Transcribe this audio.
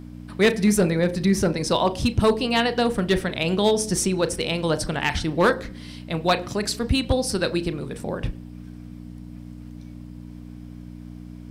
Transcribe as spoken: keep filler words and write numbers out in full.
We have to do something, we have to do something. So I'll keep poking at it, though, from different angles to see what's the angle that's going to actually work and what clicks for people so that we can move it forward.